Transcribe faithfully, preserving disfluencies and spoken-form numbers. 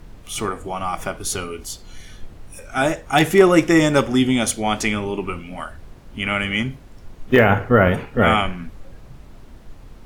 sort of one-off episodes, I I feel like they end up leaving us wanting a little bit more. You know what I mean? Yeah, right, right. Um,